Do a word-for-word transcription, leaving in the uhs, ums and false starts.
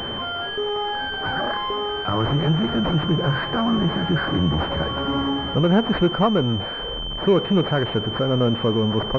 Aber sie entwickelt sich mit erstaunlicher Geschwindigkeit. Und dann herzlich willkommen zur Kinotagesstätte, zu einer neuen Folge unseres Podcasts.